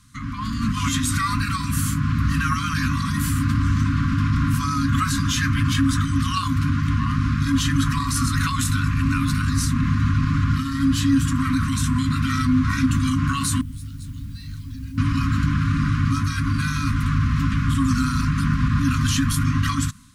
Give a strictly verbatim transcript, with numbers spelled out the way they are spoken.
She started off in her earlier life for Crescent Shipping. She was called Alone, and she was classed as a coaster in those days. And she used to run across to Rotterdam, Antwerp, Brussels, that sort of near continental work. But then, uh, sort of the, the you know, the ships coasted.